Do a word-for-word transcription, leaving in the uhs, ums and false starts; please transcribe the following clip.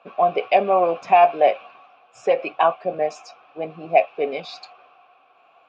on the emerald tablet, said the alchemist when he had finished.